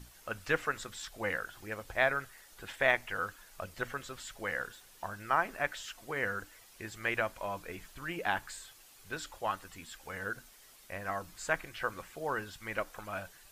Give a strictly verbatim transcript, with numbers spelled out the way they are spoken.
a difference of squares. We have a pattern to factor a difference of squares. Our nine x squared is made up of a three x, this quantity squared, and our second term, the four, is made up from a